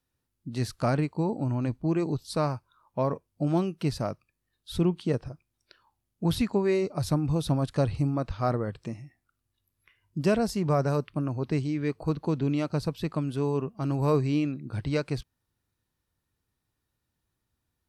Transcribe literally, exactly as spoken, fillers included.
जिस कार्य को उन्होंने पूरे उत्साह और उमंग के साथ शुरू किया था, उसी को वे असंभव समझकर हिम्मत हार बैठते हैं। जरा सी बाधा उत्पन्न होते ही वे खुद को दुनिया का सबसे कमज़ोर, अनुभवहीन, घटिया के